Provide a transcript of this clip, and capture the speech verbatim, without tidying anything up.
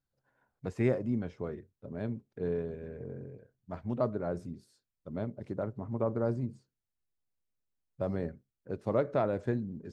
بس هي قديمه شويه. تمام. آه محمود عبد العزيز. تمام، اكيد عارف محمود عبد العزيز. تمام. اتفرجت على فيلم